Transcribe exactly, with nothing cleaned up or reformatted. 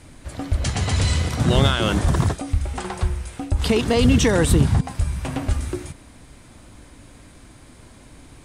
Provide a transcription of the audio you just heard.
Long Island. Cape May, New Jersey.